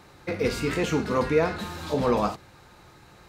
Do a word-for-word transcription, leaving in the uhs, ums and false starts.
exige su propia homologación.